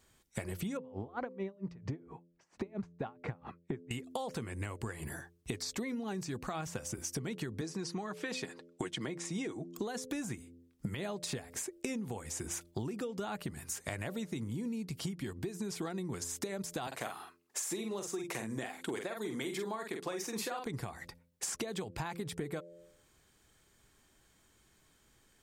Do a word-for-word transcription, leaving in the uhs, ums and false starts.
And if you have a lot of mailing to do, Stamps dot com is the ultimate no-brainer. It streamlines your processes to make your business more efficient, which makes you less busy. Mail checks, invoices, legal documents, and everything you need to keep your business running with Stamps dot com. Seamlessly connect with every major marketplace and shopping cart. Schedule package pickup.